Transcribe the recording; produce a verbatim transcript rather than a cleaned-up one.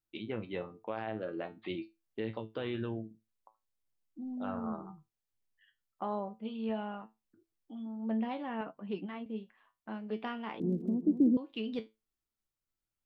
chuyển dần dần qua là làm việc trên công ty luôn. Ờ, Ừm. Ồ thì ờ, ừm, mình thấy là hiện nay thì ờ, người ta lại có cái xu hướng chuyển dịch